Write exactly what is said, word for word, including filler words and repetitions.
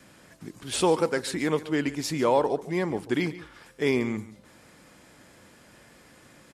sorg dat ek so een of twee liedjies 'n jaar opneem, of drie, en